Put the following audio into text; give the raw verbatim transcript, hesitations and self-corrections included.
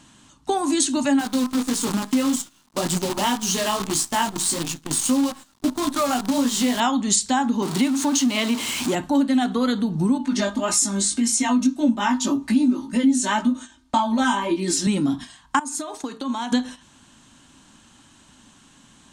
Com o vice-governador professor Mateus, o advogado-geral do Estado, Sérgio Pessoa, o controlador-geral do Estado, Rodrigo Fontinelli, e a coordenadora do Grupo de Atuação Especial de Combate ao Crime Organizado, Paula Aires Lima. A ação foi tomada